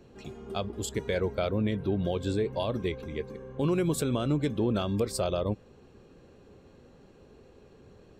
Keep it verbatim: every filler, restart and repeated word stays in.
थी। अब उसके पैरोकारों ने दो मौजज़े और देख लिए थे। उन्होंने मुसलमानों के दो नामवर सालारों